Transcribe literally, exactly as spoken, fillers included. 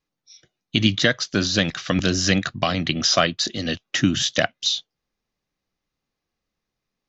It ejects the zinc from the zinc binding sites in two steps.